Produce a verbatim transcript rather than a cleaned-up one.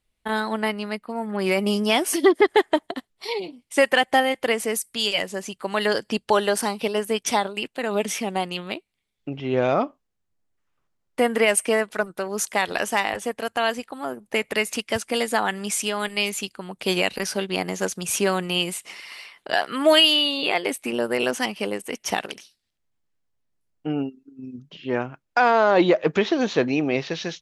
ah, un anime como muy de niñas. Se trata de tres espías, así como lo tipo Los Ángeles de Charlie, pero versión anime. Ya. Tendrías que de pronto buscarla. O sea, se trataba así como de tres chicas que les daban misiones y como que ellas resolvían esas misiones. Ah, muy al estilo de Los Ángeles de Charlie. Mm, ya. Ah, ya. Pero ese no es anime, ese es